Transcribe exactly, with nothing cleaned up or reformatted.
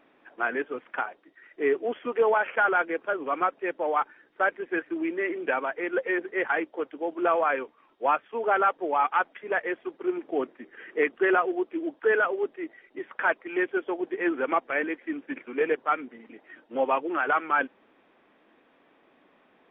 ngaleso sikhathi eh usuke wahlala ke phansi kwamaphepha wa sathi sesiwine indaba e-High Court koBulawayo wasuka lapho waaphila e-Supreme Court ecela ukuthi ucela ukuthi isikhathi leso sokuthi enze ama by elections sidlulele phambili ngoba kungalamali